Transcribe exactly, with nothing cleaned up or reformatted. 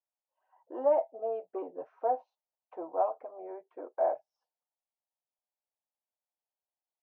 Let me be the first to welcome you to Earth.